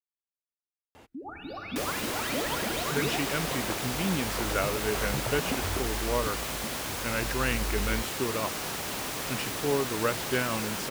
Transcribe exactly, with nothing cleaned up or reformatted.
Then she emptied the conveniences out of it and fetched it full of water, and I drank and then stood up, and she poured the rest down inside.